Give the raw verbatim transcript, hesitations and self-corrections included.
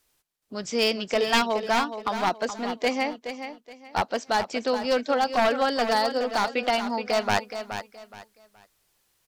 मुझे निकलना होगा, हम वापस मिलते हैं, वापस बातचीत होगी और थोड़ा कॉल वॉल लगाया करो, काफी टाइम हो गया बात।